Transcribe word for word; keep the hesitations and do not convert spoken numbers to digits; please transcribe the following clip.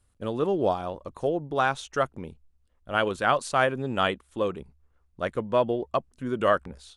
In a little while, a cold blast struck me, and I was outside in the night floating, like a bubble, up through the darkness.